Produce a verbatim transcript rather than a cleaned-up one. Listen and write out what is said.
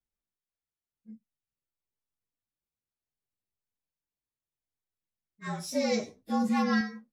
呃，是中餐吗？